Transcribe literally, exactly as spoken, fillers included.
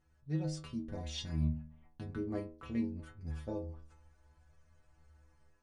Let us keep our shame and be made clean from the filth.